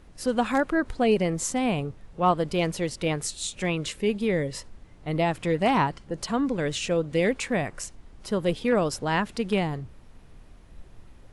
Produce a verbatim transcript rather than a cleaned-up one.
So the harper played and sang, while the dancers danced strange figures, and after that the tumblers showed their tricks, till the heroes laughed again.